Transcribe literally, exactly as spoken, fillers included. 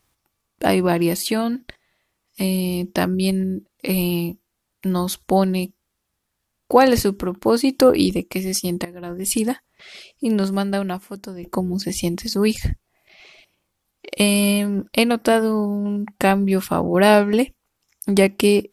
hay variación. Eh, también eh, nos pone cuál es su propósito y de qué se siente agradecida, y nos manda una foto de cómo se siente su hija. Eh, he notado un cambio favorable, ya que